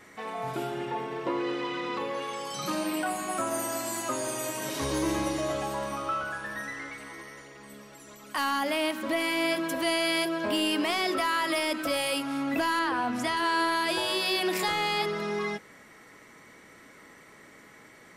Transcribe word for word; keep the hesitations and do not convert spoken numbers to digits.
א' ב' וג' ד' ה' ו' ז'